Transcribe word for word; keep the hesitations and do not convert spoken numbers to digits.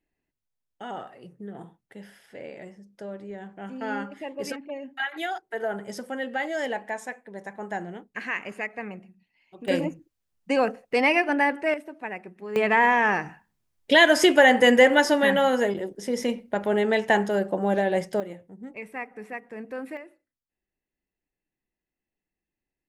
Ay, no, qué fea esa historia. Sí, Ajá. es algo Eso bien fue en feo. el baño, perdón, eso fue en el baño de la casa que me estás contando, ¿no? Ajá, exactamente. Ok. Entonces, digo, tenía que contarte esto para que pudiera... Claro, sí, para entender más o Ajá. menos, el- sí, sí, para ponerme al tanto de cómo era la historia. Ujú. Exacto, exacto. Entonces,